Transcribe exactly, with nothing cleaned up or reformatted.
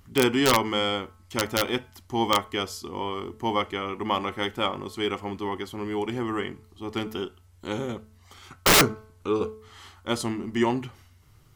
det du gör med karaktär ett påverkas och påverkar de andra karaktärerna och så vidare fram och tillbaka som de gjorde i Heavy Rain. Så att det inte äh, är som Beyond.